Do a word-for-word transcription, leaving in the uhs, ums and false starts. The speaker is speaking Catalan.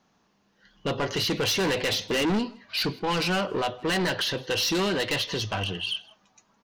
La participació en aquest premi suposa la plena acceptació d'aquestes bases.